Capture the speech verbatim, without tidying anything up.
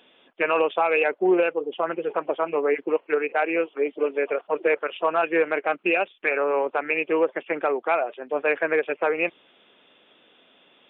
que no lo sabe y acude, porque solamente se están pasando vehículos prioritarios, vehículos de transporte de personas y de mercancías, pero también I T Vs que estén caducadas. Entonces hay gente que se está viniendo